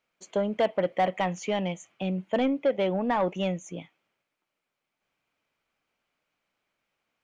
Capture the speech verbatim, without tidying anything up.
gustó interpretar canciones en frente de una audiencia.